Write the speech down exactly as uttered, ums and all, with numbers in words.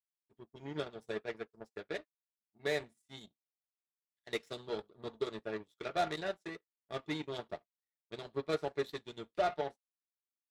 Toutounou, là, on ne savait pas exactement ce qu'il y avait, même si Alexandre Mokdon est arrivé jusque là-bas, mais l'Inde, c'est un pays lointain. Maintenant, on ne peut pas s'empêcher de ne pas penser